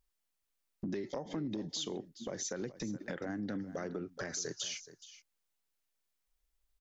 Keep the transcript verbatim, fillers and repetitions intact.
They often did so by selecting a random Bible passage.